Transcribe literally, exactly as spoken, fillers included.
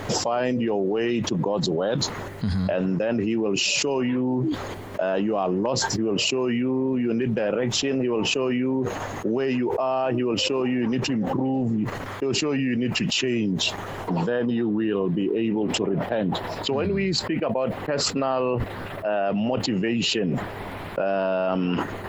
find your way to God's word, mm-hmm. and then he will show you uh, you are lost. He will show you you need direction. He will show you where you are. He will show you you need to improve. He will show you you need to change. Then you will be able to repent. So when we speak about personal uh, motivation, um,